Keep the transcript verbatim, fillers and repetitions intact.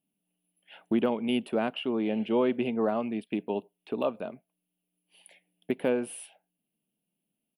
We don't need to actually enjoy being around these people to love them. Because